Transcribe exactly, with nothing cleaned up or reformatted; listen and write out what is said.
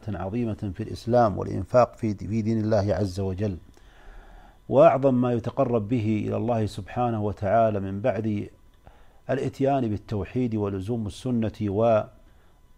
عظيمة في الإسلام والإنفاق في دين الله عز وجل، وأعظم ما يتقرب به إلى الله سبحانه وتعالى من بعد الإتيان بالتوحيد ولزوم السنة